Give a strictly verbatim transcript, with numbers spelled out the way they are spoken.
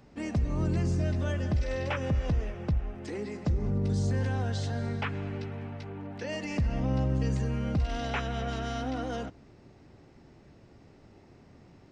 धूल से बढ़ के तेरी धूप से रोशन, तेरी हवा पे जिंदा।